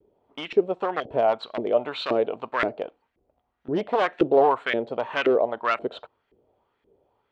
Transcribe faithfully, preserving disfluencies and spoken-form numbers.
each of the thermal pads on the underside of the bracket. Reconnect the blower fan to the header on the graphics card.